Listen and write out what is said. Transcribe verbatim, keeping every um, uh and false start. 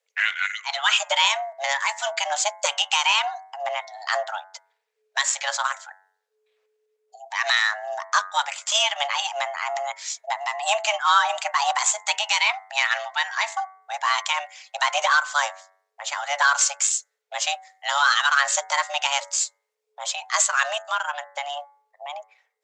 ال واحد رام من الايفون كانوا ستة جيجا رام من الاندرويد بس كده صباح الفل. اقوى بكتير من اي من, من يمكن اه يمكن بقى يبقى ستة جيجا رام يعني على موبايل الايفون ويبقى كام؟ يبقى دي دي ار خمسة ماشي او دي دي ار ستة ماشي اللي هو عباره عن ستة آلاف ميجا هرتز ماشي اسرع مية مره من التانيين فاهماني؟